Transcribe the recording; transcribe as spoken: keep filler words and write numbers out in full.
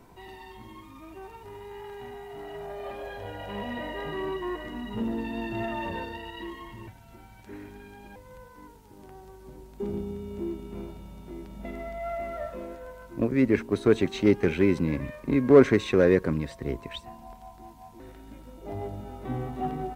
Увидишь кусочек чьей-то жизни, и больше с человеком не встретишься.